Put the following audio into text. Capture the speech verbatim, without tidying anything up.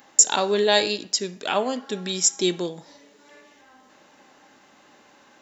I would like it to I want to be stable